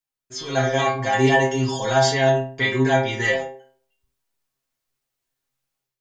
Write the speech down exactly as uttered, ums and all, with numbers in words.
Venezuelarra gariarekin jolasean Perura bidean.